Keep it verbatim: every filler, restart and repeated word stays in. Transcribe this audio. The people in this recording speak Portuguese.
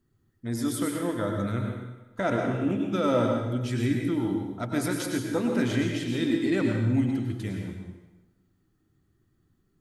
Mas eu sou advogado, né? Cara, o mundo da- do direito, apesar de ter tanta gente nele, ele é muito pequeno.